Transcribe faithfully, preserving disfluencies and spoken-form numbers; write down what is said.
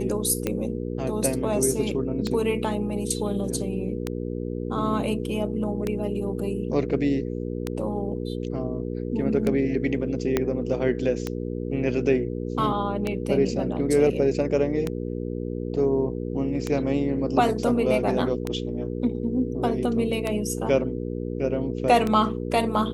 दोस्ती में। हर दोस्त टाइम को में कभी ऐसे ऐसे छोड़ना नहीं चाहिए। बुरे टाइम में नहीं छोड़ना ठीक है। चाहिए। हाँ, एक ये अब लोमड़ी वाली हो गई। और कभी, तो हाँ, कि मतलब कभी हम्म, ये भी नहीं बनना चाहिए एकदम मतलब हार्टलेस, निर्दयी। हम्म, हाँ, निर्दयी नहीं परेशान, बनना क्योंकि अगर चाहिए। परेशान करेंगे तो उन्हीं से हमें ही मतलब फल तो नुकसान होगा, मिलेगा आगे ना। जाके और कुछ नहीं है। फल वही तो तो। मिलेगा ही उसका। कर्म, कर्म फल। कर्मा। कर्मा।